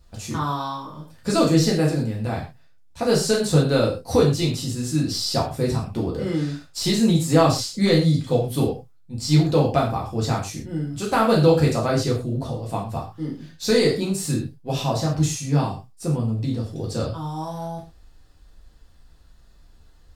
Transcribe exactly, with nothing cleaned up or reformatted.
去。哦、可是我觉得现在这个年代，它的生存的困境其实是小非常多的。嗯、其实你只要愿意工作，你几乎都有办法活下去。嗯、就大部分都可以找到一些糊口的方法。嗯、所以因此，我好像不需要这么努力的活着。哦